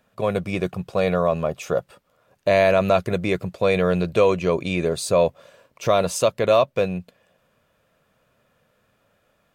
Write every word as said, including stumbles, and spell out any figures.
going to be the complainer on my trip. And I'm not going to be a complainer in the dojo either. So I'm trying to suck it up and